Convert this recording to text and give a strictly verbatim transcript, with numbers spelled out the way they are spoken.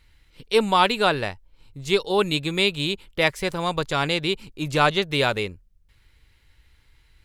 एह् माड़ी गल्ल ऐ जे ओह् निगमें गी टैक्सें थमां बचाने दी इजाज़त देआ दे न।